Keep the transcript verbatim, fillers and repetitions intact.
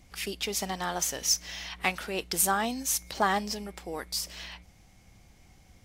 features and analysis and create designs, plans and reports